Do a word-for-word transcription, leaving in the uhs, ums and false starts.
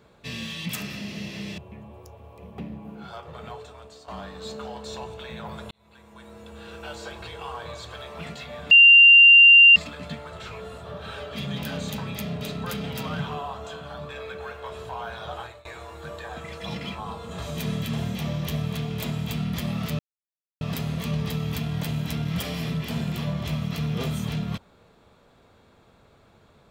Her penultimate sighs caught softly on the kindling wind, her saintly eyes filling with tears, lifting with truth, leaving her screams, breaking my heart, and in the grip of fire I knew the death of love. Oops.